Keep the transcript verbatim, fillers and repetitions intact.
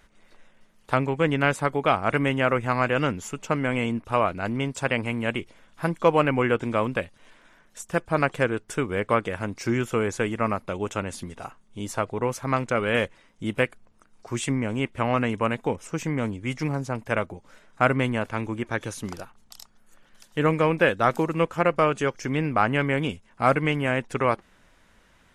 당국은 이날 사고가 아르메니아로 향하려는 수천 명의 인파와 난민 차량 행렬이 한꺼번에 몰려든 가운데 스테파나케르트 외곽의 한 주유소에서 일어났다고 전했습니다. 이 사고로 사망자 외에 이백구십 명이 병원에 입원했고 수십 명이 위중한 상태라고 아르메니아 당국이 밝혔습니다. 이런 가운데 나고르노 카라바흐 지역 주민 만여 명이 아르메니아에 들어왔